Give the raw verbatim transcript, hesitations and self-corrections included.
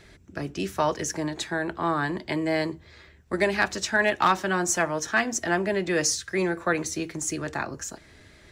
by default is going to turn on, and then we're going to have to turn it off and on several times, and I'm going to do a screen recording so you can see what that looks like.